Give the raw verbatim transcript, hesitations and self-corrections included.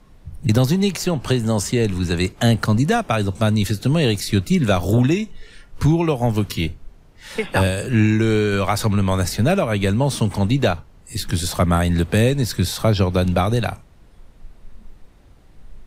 Et dans une élection présidentielle, vous avez un candidat, par exemple, manifestement, Éric Ciotti, il va rouler pour Laurent Wauquiez. Euh, le Rassemblement national aura également son candidat. Est-ce que ce sera Marine Le Pen? Est-ce que ce sera Jordan Bardella?